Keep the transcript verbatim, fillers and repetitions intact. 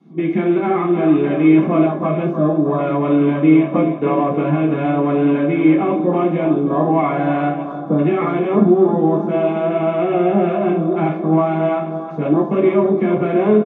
بك الأعلى الذي خلق فسوى والذي قدر فهدى والذي أخرج المرعى فجعله غثاء أحوى سنقرئك فلا